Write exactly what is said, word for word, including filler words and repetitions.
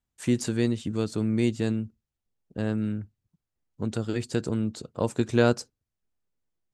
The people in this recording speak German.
viel zu wenig über so Medien ähm, unterrichtet und aufgeklärt.